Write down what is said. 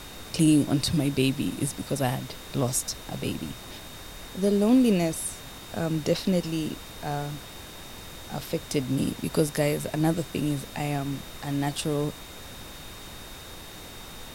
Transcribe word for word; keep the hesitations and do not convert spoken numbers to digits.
clinging onto my baby is because I had lost a baby. The loneliness um, definitely uh, affected me because, guys, another thing is I am a natural